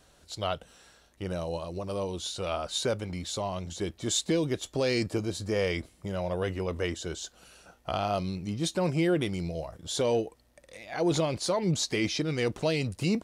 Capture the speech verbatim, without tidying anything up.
It's not, you know, uh, one of those uh, seventies songs that just still gets played to this day, you know, on a regular basis. Um, you just don't hear it anymore. So I was on some station and they were playing Deep